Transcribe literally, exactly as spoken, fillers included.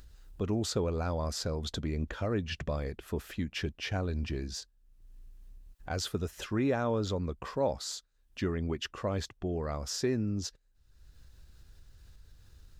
but also allow ourselves to be encouraged by it for future challenges. As for the three hours on the cross, during which Christ bore our sins,